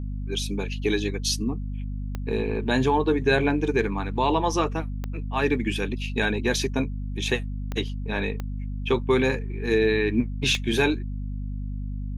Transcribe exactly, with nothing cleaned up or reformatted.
bilirsin belki gelecek açısından. E, bence onu da bir değerlendir derim. Hani bağlama zaten ayrı bir güzellik. Yani gerçekten bir şey yani çok böyle e, niş güzel